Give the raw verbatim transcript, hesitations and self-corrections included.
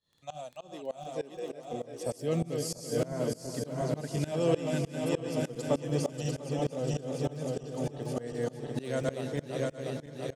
Nada, ¿no? Digo, antes de la colonización, pues era un poquito más marginado y pues, también como que fue llegar a llegar a